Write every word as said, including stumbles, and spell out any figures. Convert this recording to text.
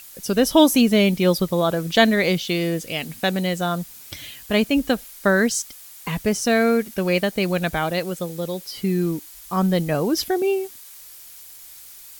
So this whole season deals with a lot of gender issues and feminism. But I think the first episode, the way that they went about it was a little too on the nose for me.